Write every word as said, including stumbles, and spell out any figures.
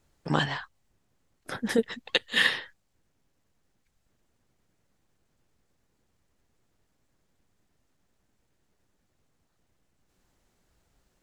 Mada.